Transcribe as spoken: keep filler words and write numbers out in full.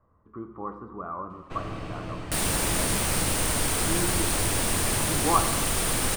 brute force as well, and his fighting style. He won.